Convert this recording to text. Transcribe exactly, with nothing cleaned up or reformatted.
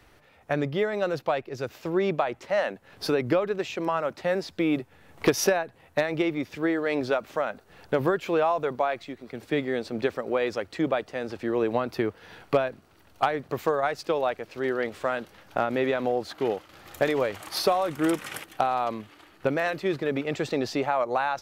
And the gearing on this bike is a three by ten. So they go to the Shimano ten speed cassette and gave you three rings up front. Now virtually all their bikes you can configure in some different ways, like two by tens if you really want to. But I prefer, I still like a three ring front. Uh, maybe I'm old school. Anyway, solid group. Um, the Manitou is going to be interesting to see how it lasts.